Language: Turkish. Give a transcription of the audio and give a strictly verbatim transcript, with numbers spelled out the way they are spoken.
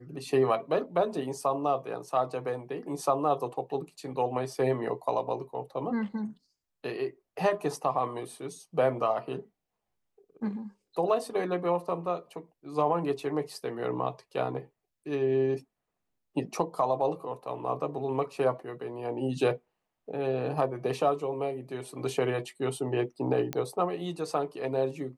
bir şey var. Ben, bence insanlar da, yani sadece ben değil, insanlar da topluluk içinde olmayı sevmiyor, kalabalık ortamı. Hı hı. E, herkes tahammülsüz, ben dahil. Hı hı. Dolayısıyla öyle bir ortamda çok zaman geçirmek istemiyorum artık yani. E, çok kalabalık ortamlarda bulunmak şey yapıyor beni yani iyice. E, hadi deşarj olmaya gidiyorsun, dışarıya çıkıyorsun, bir etkinliğe gidiyorsun ama iyice sanki enerji